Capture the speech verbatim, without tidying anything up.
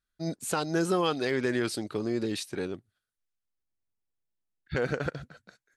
Sen ne zaman evleniyorsun? Konuyu değiştirelim.